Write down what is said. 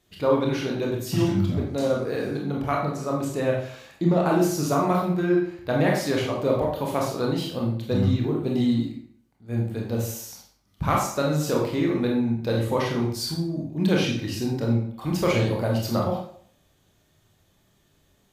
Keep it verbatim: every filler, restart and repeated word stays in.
Ich glaube, wenn du schon in der Beziehung Stimmt, mit, einer, äh, mit einem Partner zusammen bist, der immer alles zusammen machen will, da merkst du ja schon, ob du da Bock drauf hast oder nicht. Und wenn die, wenn die, wenn, wenn das passt, dann ist es ja okay. Und wenn da die Vorstellungen zu unterschiedlich sind, dann kommt es wahrscheinlich auch gar nicht zu einer Hochzeit.